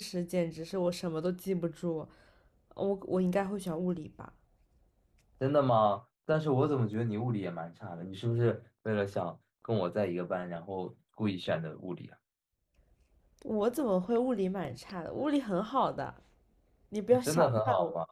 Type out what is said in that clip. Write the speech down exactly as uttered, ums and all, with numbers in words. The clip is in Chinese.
时简直是我什么都记不住，我我应该会选物理吧。真的吗？但是我怎么觉得你物理也蛮差的？你是不是为了想跟我在一个班，然后故意选的物理啊？我怎么会物理蛮差的？物理很好的，你不要小真的很看我。好吗？